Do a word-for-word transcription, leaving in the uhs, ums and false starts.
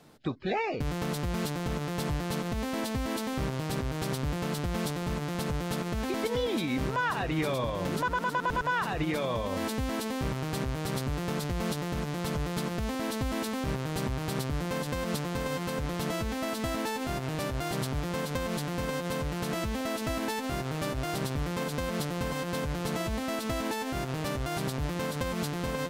to play. It's me, Mario! Mario!